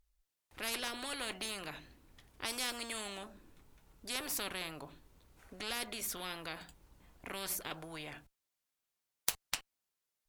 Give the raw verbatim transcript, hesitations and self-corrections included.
Raila Amolo Odinga, Anyang' Nyong'o, James Orengo, Gladys Wanga, Rose Abuya.